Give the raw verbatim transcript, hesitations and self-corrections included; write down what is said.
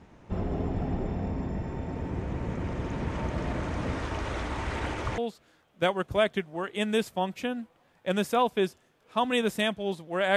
That were collected were in this function, and the self is how many of the samples were actually